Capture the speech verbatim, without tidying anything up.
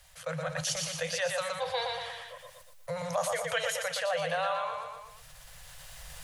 formační, takže jsem vlastně úplně skočila jinam.